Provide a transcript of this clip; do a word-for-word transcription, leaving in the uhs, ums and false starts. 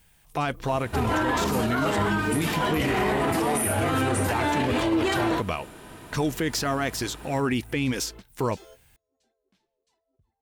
Five product and drugstore news. We completed a protocol. Here's what Doctor McCullough talk about. Cofix R X is already famous for a